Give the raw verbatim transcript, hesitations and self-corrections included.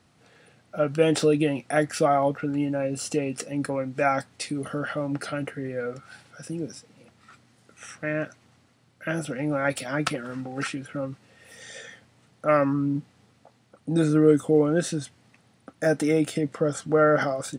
eventually getting exiled from the United States and going back to her home country of, I think it was France, France or England. I can't, I can't remember where she was from. Um, this is really cool, and this is at the A K Press warehouse